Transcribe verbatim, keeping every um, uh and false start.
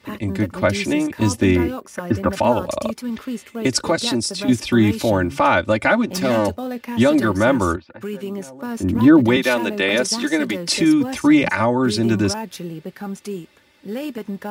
in good questioning is the is the follow-up. It's questions two, three, four, and five. Like I would tell younger members, and you're way down the dais, you're going to be two, three hours into this.